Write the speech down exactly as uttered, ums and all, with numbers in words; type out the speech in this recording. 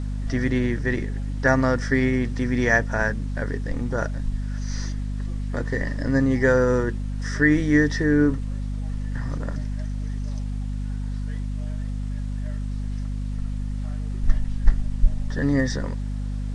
D V D, video, download free, D V D, iPad, everything. But okay, and then you go free YouTube. Hold on. It's in here somewhere.